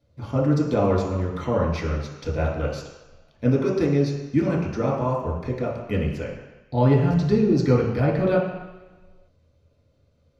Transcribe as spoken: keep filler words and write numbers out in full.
hundreds of dollars on your car insurance to that list. And the good thing is, you don't have to drop off or pick up anything. All you have to do is go to Geico dot com.